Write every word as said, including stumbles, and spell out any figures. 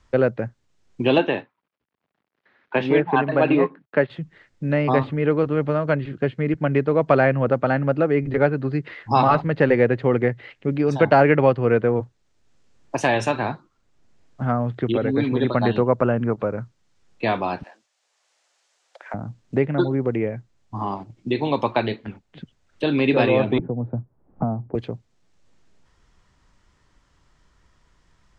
गलत है। गलत है? कश्मीर ये में फिल्म आतंकवादी बनी है हो? कश नहीं, हाँ कश्मीरियों को तुम्हें पता हो, कश- कश्मीरी पंडितों का पलायन हुआ था। पलायन मतलब एक जगह से दूसरी हाँ हाँ। मास में चले गए थे छोड़ के, क्योंकि उन अच्छा। पर टारगेट बहुत हो रहे थे वो। अच्छा ऐसा था? हाँ, उसके ये ऊपर है, मूवी मुझे कश्मीरी पता नहीं। पंडितों का पलायन के ऊपर है। क्या बात है। हाँ, देखना, तो मूवी बढ़िया है। हाँ देखूंगा, पक्का देखूंगा। च- चल मेरी चलो बारी है और अभी। पूछो मुझसे। हाँ, पूछो।